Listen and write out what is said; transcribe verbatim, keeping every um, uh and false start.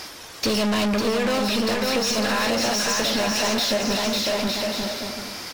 Die Gemeinde Ohldorf liegt am Fluss von Ahlgasse zwischen den Kleinstädten